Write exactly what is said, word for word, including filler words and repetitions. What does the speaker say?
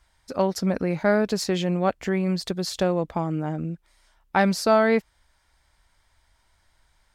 It's ultimately her decision what dreams to bestow upon them. I'm sorry